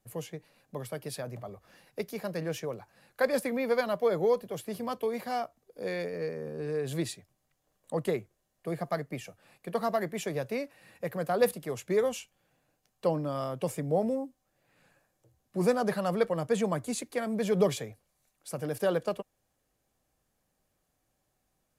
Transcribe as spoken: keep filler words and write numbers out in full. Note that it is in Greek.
φώσει μπροστά και σε αντίπαλο. Εκεί είχαν τελειώσει όλα. Κάποια στιγμή βέβαια να πω εγώ ότι το στοίχημα το είχα ε, σβήσει. Οκ, okay, το είχα πάρει πίσω. Και το είχα πάρει πίσω γιατί εκμεταλλεύτηκε ο Σπύρος τον, το θυμό μου που δεν άντεχα να βλέπω να παίζει ο Μακίσικ και να μην παίζει ο Ντόρσεϊ. Στα τελευταία λεπτά το...